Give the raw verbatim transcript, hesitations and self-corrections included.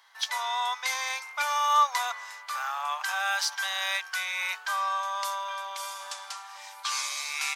Charming flower, thou hast made me whole.